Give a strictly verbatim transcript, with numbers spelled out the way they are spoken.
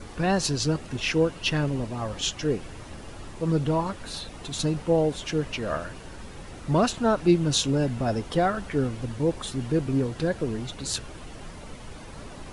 passes up the short channel of our street, from the docks to Saint Paul's churchyard, must not be misled by the character of the books the bibliothecaries display.